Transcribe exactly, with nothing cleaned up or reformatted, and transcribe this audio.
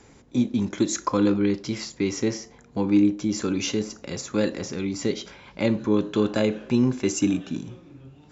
IT includes collaborative spaces mobility solutions as well as A research and prototyping facility